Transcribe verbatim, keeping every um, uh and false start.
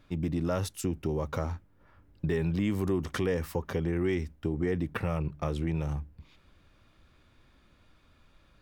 e be the last two to waka, then leave road clear for Kelly Ray to wear the crown as winner.